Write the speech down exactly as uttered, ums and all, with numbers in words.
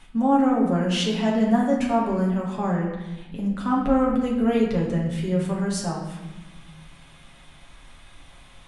Moreover, she had another trouble in her heart, incomparably greater than fear for herself.